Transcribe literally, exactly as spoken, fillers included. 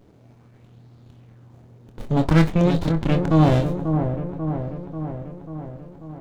Смотреть мультик «Приколы».